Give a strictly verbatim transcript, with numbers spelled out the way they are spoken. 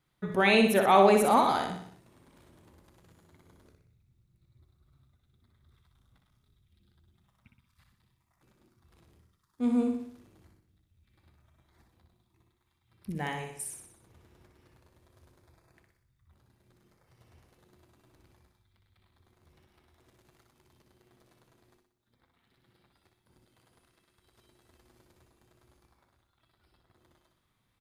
brains are always on. Mm-hmm. Nice.